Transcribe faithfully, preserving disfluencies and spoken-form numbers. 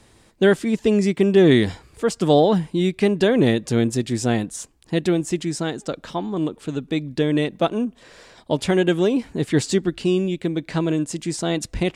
There are a few things you can do. First of all, you can donate to In Situ Science. Head to in situ science dot com and look for the big donate button. Alternatively, if you're super keen, you can become an In Situ Science patron